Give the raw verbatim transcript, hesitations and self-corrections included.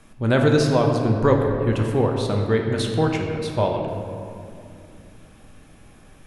Whenever this law has been broken heretofore, some great misfortune has followed.